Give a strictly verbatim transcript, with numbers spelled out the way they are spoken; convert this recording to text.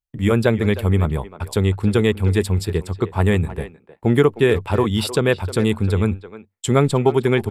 위원장 등을 겸임하며 박정희 군정의 경제 정책에 적극 관여했는데 공교롭게 바로 이 시점에 박정희 군정은 중앙정보부 등을